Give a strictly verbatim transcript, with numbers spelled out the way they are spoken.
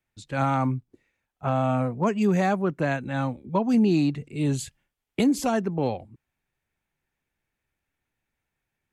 Um, uh, what you have with that now, what we need is inside the ball.